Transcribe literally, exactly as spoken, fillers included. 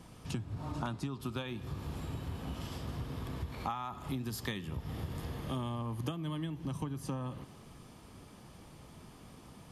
until today are in the schedule. В данный момент находятся